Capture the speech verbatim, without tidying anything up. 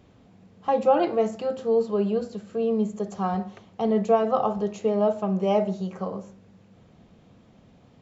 hydraulic rescue tools were used to free Mister Tan and the driver of the trailer from their vehicles